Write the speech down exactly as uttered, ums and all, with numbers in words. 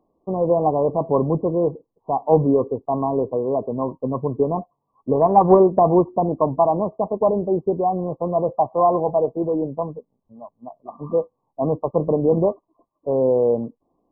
una idea en la cabeza, por mucho que sea obvio que está mal esa idea, que no, que no funciona, le dan la vuelta, buscan y comparan. No, es que hace cuarenta y siete años una vez pasó algo parecido y entonces... No, no la gente ya me está sorprendiendo. Eh,